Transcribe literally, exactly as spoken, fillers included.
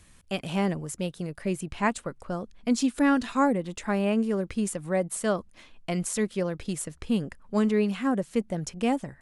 Aunt Hannah was making a crazy patchwork quilt, and she frowned hard at a triangular piece of red silk and circular piece of pink, wondering how to fit them together.